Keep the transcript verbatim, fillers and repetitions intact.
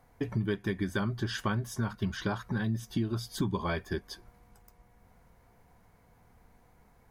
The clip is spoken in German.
Selten wird der gesamte Schwanz nach dem Schlachten eines Tieres zubereitet.